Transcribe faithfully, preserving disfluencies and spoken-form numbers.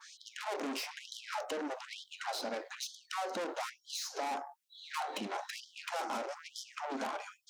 Il nuovo principio termodinamica sarebbe stato da vista di ottima tecnica a calendario.